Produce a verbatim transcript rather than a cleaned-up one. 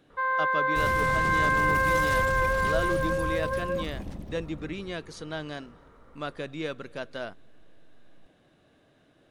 Apabila Tuhannya memujinya, lalu dimuliakannya dan diberinya kesenangan, maka dia berkata,